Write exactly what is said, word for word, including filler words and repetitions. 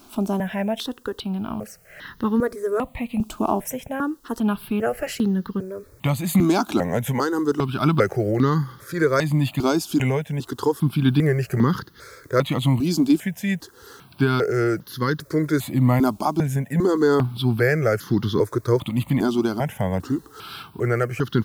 von seiner Heimatstadt Göttingen aus. Warum er diese Workpacking-Tour auf sich nahm, hatte nach Fehler verschiedene Gründe. Das ist ein Mehrklang. Also zum einen haben wir, glaube ich, alle bei Corona viele Reisen nicht gereist, viele Leute nicht getroffen, viele Dinge nicht gemacht. Da hatte ich also ein Riesendefizit. Der äh, zweite Punkt ist, in meiner Bubble sind immer mehr so Vanlife-Fotos aufgetaucht und ich bin eher so der Radfahrer-Typ. Und dann habe ich auf den